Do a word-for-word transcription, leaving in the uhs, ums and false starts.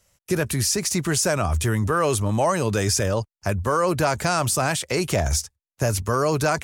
Get up to sixty percent off during Burrow's Memorial Day sale at burrow.com slash ACAST. That's burrow.com